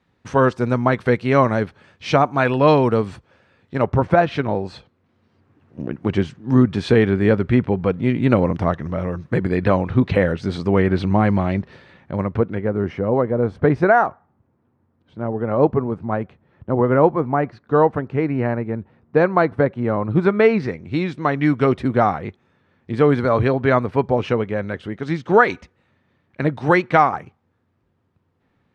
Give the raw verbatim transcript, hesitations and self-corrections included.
first and then Mike Vecchione. I've shot my load of, you know, professionals, which is rude to say to the other people, but you you know what I'm talking about, or maybe they don't. Who cares? This is the way it is in my mind. And when I'm putting together a show, I got to space it out. So now we're going to open with Mike. No, we're going to open with Mike's girlfriend, Katie Hannigan, then Mike Vecchione, who's amazing. He's my new go-to guy. He's always available. He'll be on the football show again next week because he's great and a great guy.